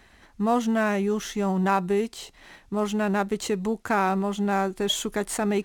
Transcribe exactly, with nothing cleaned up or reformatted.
Można już ją nabyć, można nabyć e-booka, można też szukać samej